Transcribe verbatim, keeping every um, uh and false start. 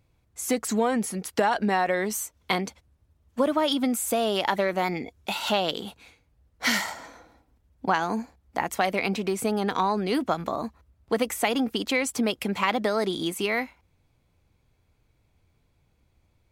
six one since that matters. And what do I even say other than, hey? Well, that's why they're introducing an all-new Bumble, with exciting features to make compatibility easier.